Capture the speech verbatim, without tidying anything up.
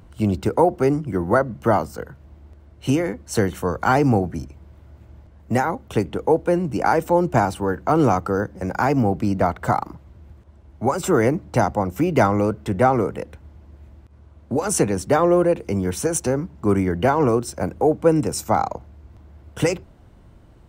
you need to open your web browser. Here, search for iMobi. Now, click to open the iPhone password unlocker in i mobi dot com. Once you're in, tap on Free Download to download it. Once it is downloaded in your system, go to your downloads and open this file. Click